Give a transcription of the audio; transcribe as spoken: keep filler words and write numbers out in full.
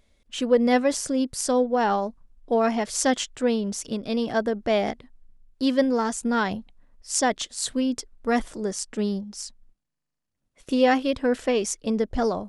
She would never sleep so well or have such dreams in any other bed, even last night, such sweet, breathless dreams. Thea hid her face in the pillow.